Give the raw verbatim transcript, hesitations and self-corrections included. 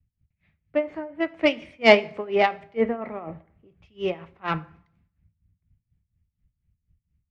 Beth oedd y ffeithiau fwyaf diddorol i ti a pham?